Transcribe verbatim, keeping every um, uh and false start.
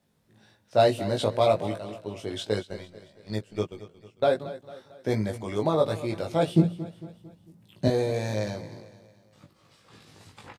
Θα έχει μέσα πάρα πολύ καλούς ποδοσφαιριστές. Είναι υψηλότερο του Brighton. Δεν είναι εύκολη ομάδα, ταχύτητα θα έχει. Ε,